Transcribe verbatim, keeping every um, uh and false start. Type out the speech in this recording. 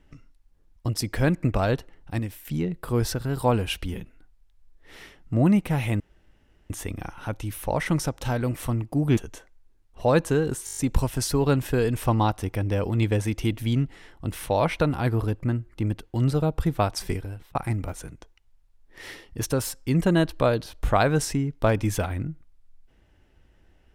Und sie könnten bald eine viel größere Rolle spielen. Monika Henzinger hat die Forschungsabteilung von Google. Heute ist sie Professorin für Informatik an der Universität Wien und forscht an Algorithmen, die mit unserer Privatsphäre vereinbar sind. Ist das Internet bald Privacy by Design?